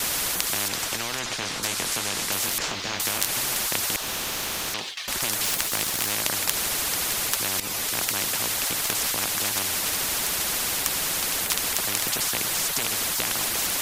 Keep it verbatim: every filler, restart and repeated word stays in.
in order to make it so that it doesn't come back up, I put a pinch right there, then that might help keep this flat down. And you could just say, stay down.